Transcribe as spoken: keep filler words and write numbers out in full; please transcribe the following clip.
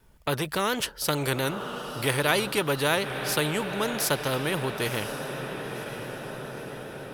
अधिकांश संघनन गहराई के बजाय संयुग्मन सतह में होते हैं।